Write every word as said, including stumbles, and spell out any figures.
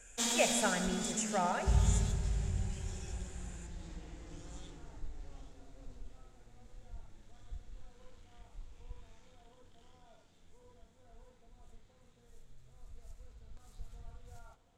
Yes, I mean to try.